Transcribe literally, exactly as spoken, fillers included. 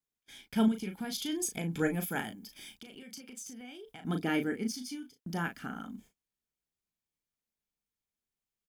Come with your questions and bring a friend. Get your tickets today at MacGyver Institute dot com.